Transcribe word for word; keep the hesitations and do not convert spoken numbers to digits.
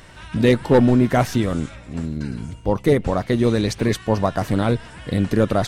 de comunicación. ¿Por qué? Por aquello del estrés postvacacional, entre otras